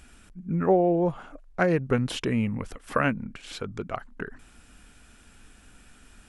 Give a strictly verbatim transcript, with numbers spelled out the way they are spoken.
"No, I had been staying with a friend," said the doctor.